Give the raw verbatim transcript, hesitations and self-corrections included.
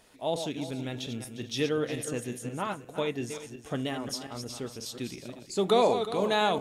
also even mentions the jitter and says it's not quite as pronounced on the Surface Studio. So go, go now.